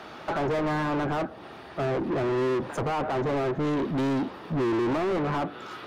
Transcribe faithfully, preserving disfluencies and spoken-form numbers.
การใช้งานนะครับอย่างสภาพการใช้งานที่ดีอยู่หรือไม่นะครับ